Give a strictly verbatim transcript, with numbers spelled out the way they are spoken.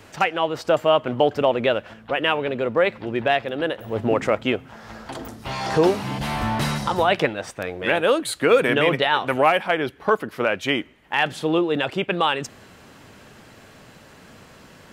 tighten all this stuff up and bolt it all together. Right now we're gonna go to break. We'll be back in a minute with more Truck U. Cool. I'm liking this thing, man. Man, it looks good. I no mean, doubt. The ride height is perfect for that Jeep. Absolutely. Now keep in mind, it's